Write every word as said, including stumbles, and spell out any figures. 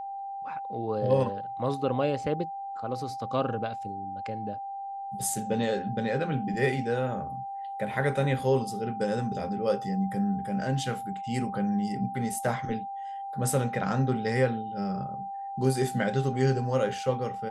وح- اه. ومصدر ميه ثابت خلاص استقر بقى في المكان ده. بس البني البني ادم البدائي ده كان حاجة تانية خالص غير البني ادم بتاع دلوقتي، يعني كان كان انشف بكتير، وكان ي- ممكن يستحمل. مثلا كان عنده اللي هي ال- جزء في معدته بيهضم ورق الشجر،